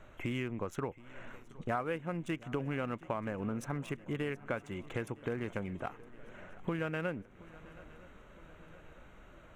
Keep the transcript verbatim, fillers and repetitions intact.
뒤이은 것으로 야외 현지 기동훈련을 포함해 오는 삼십일 일까지 계속될 예정입니다. 훈련에는